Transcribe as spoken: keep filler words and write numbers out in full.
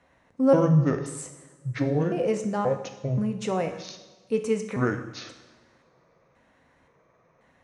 Learn this. Joy is not only joyous, it is great.